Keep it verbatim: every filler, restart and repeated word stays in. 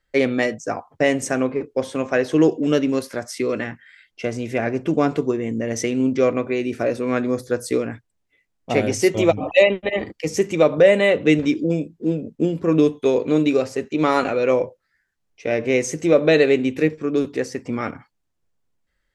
e mezza pensano che possono fare solo una dimostrazione, cioè significa che tu quanto puoi vendere se in un giorno credi di fare solo una dimostrazione? Cioè che Eh, se ti va insomma, bene, che se ti va bene vendi un, un- un prodotto, non dico a settimana, però, cioè che se ti va bene vendi tre prodotti a settimana.